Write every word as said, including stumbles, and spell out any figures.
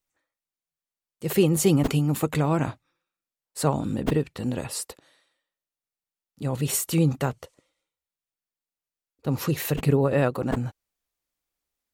Det finns ingenting att förklara, sa hon med bruten röst. Jag visste ju inte att... De skiffergrå ögonen